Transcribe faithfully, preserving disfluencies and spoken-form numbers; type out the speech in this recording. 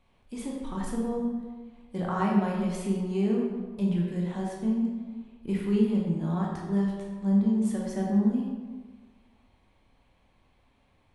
Is it possible that I might have seen you and your good husband if we had not left London so suddenly?